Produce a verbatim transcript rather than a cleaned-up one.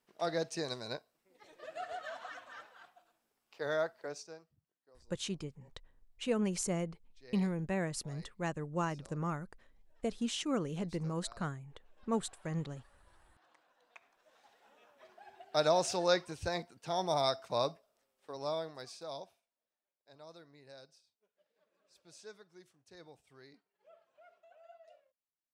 I'll get to you in a minute. Kara, Kristen. But she didn't. She only said, in her embarrassment, rather wide of the mark, that he surely had been most kind, most friendly. I'd also like to thank the Tomahawk Club for allowing myself and other meatheads, specifically from Table three,